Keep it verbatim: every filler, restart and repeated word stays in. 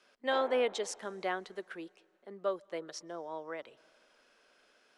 No, they had just come down to the creek, and both they must know already.